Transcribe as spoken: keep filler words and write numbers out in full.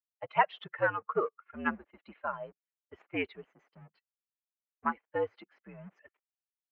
Attached to Colonel Cook from number fifty-five is theatre assistant. My first experience at